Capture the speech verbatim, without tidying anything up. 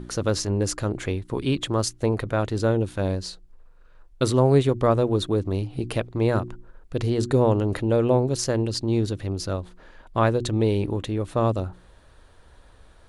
of us in this country, for each must think about his own affairs. As long as your brother was with me, he kept me up, but he is gone and can no longer send us news of himself, either to me or to your father.